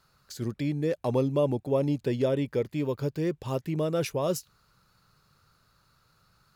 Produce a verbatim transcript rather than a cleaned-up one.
રૂટિનને અમલમાં મૂકવાની તૈયારી કરતી વખતે ફાતિમાના શ્વાસ